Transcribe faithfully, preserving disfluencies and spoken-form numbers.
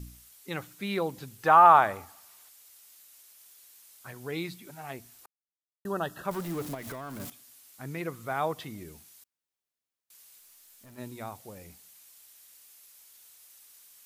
in a field to die. I raised you, and then I you and I covered you with my garment. I made a vow to you. And then Yahweh.